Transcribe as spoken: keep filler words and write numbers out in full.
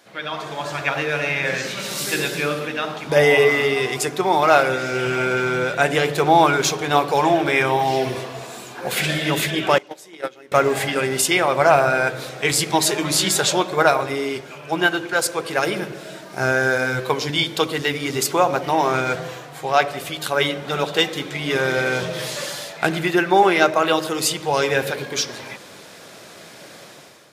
Maintenant, tu commences à regarder vers les systèmes de play-off, play-down qui vont... ben, exactement, voilà. Euh, indirectement, le championnat est encore long, mais on, on, finit, on finit par y penser. J'en ai parlé aux filles dans les vestiaires. Voilà, euh, elles y pensaient aussi, sachant que voilà, on est, on est à notre place quoi qu'il arrive. Euh, comme je dis, tant qu'il y a de la vie, il y a de l'espoir. Maintenant, il euh, faudra que les filles travaillent dans leur tête et puis euh, individuellement et à parler entre elles aussi pour arriver à faire quelque chose.